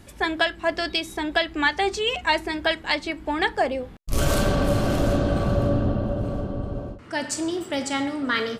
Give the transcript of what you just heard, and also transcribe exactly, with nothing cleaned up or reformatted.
સંકલ્પ હતો તે સંકલ્પ માતાજીએ આ સંકલ્પ આજે પૂર્ણ કર્યો। કચ્છની પ્રજાનું માની